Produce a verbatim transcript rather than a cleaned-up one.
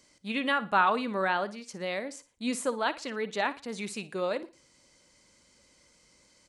You do not bow your morality to theirs. You select and reject as you see good.